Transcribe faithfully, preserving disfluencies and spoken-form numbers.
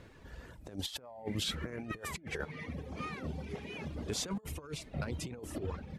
themselves and their future. December first, nineteen oh four.